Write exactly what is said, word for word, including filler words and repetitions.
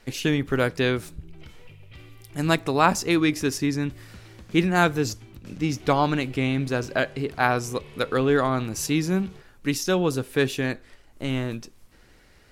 extremely productive. And like the last eight weeks of the season, he didn't have this these dominant games as as the earlier on in the season, but he still was efficient. And